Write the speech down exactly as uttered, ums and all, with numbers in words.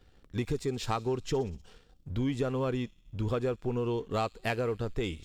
লিখেছেন সাগর চৌং। দুই জানুয়ারি দু হাজার পনেরো রাত এগারোটা তেইশ।